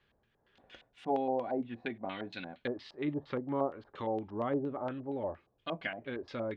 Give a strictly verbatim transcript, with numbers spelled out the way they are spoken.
for Age of Sigmar, isn't it? It's Age of Sigmar. It's called Rise of Anvilor. Okay. It's a